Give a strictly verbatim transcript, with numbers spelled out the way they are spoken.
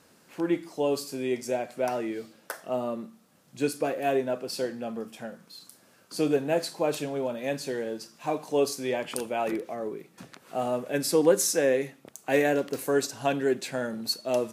pretty close to the exact value um, just by adding up a certain number of terms. So the next question we want to answer is, how close to the actual value are we? Um, and so let's say I add up the first one hundred terms of